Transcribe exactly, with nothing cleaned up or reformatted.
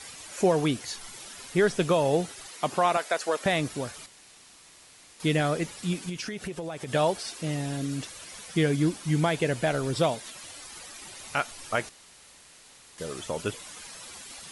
four weeks. Here's the goal, a product that's worth paying for. You know, it, you, you treat people like adults, and, you know, you, you might get a better result. I, I get a result. This